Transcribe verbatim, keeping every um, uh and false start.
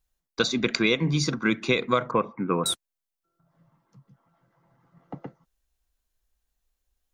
Das Überqueren dieser Brücke war kostenlos.